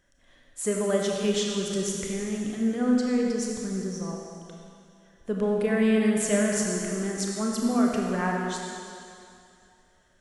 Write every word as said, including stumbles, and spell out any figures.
Civil education was disappearing and military discipline dissolved. The Bulgarian and Saracen commenced once more to ravage